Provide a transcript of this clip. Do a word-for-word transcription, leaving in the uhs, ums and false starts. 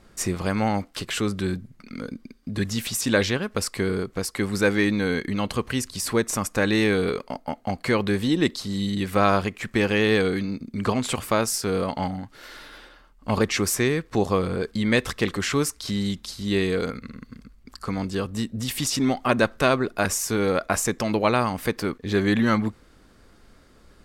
c'est vraiment quelque chose de, de difficile à gérer parce que, parce que vous avez une, une entreprise qui souhaite s'installer euh, en, en cœur de ville et qui va récupérer une, une grande surface euh, en, en rez-de-chaussée pour euh, y mettre quelque chose qui, qui est... Euh, comment dire, di- difficilement adaptable à, ce, à cet endroit-là. En fait, euh, j'avais lu un bouquin